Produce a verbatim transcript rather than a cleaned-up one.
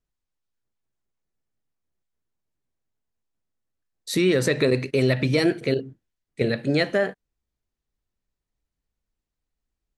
Sí, o sea que en la pillan, que en que en la piñata